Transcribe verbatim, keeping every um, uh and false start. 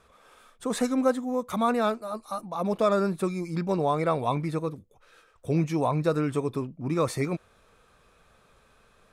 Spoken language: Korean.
저 세금 가지고 가만히 안, 안, 아무것도 안 하는 저기 일본 왕이랑 왕비 저거 공주 왕자들 저것도 우리가 세금